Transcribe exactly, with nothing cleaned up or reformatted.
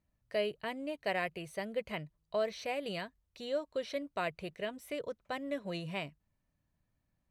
कई अन्य कराटे संगठन और शैलियाँ कीयोकुशिन पाठ्यक्रम से उत्पन्न हुई हैं।